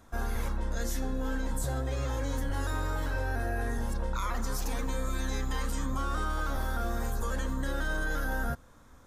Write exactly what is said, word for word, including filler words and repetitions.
But you wanna tell me all these lies. I just came to really make you mine for the night.